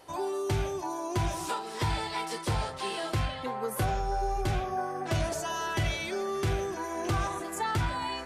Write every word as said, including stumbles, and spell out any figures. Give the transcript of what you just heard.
From L A to Tokyo, it was all